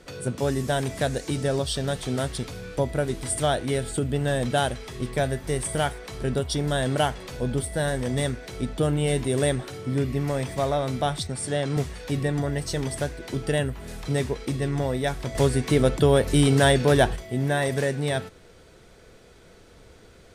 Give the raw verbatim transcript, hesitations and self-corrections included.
za bolji dan i kada ide loše naći način popraviti stvar jer sudbina je dar i kada te je strah pred očima je mrak, odustajanja nema i to nije dilema. Ljudi moji, hvala vam baš na svemu, idemo, nećemo stati u trenu nego idemo, jaka pozitiva, to je i najbolja i najvrednija